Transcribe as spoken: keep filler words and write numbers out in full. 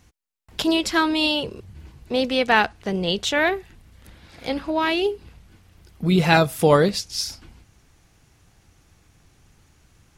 Can you tell me maybe about the nature in Hawaii? We have forests.